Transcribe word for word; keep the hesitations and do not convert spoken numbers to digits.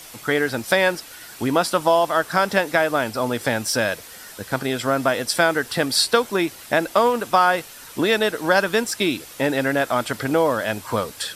creators and fans. We must evolve our content guidelines, OnlyFans said. The company is run by its founder, Tim Stokely, and owned by Leonid Radovinsky, an internet entrepreneur, end quote.